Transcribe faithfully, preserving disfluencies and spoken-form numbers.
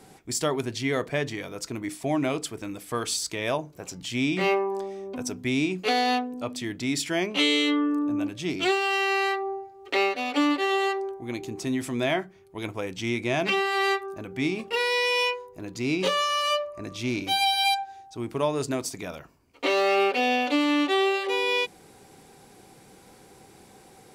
We start with a G arpeggio. That's going to be four notes within the first scale. That's a G, that's a B, up to your D string, and then a G. We're going to continue from there. We're going to play a G again, and a B, and a D, and a G. So we put all those notes together.